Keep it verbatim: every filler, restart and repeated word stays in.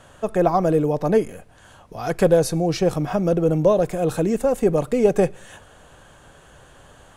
العمل الوطني. وأكد سمو الشيخ محمد بن مبارك الخليفة في برقيته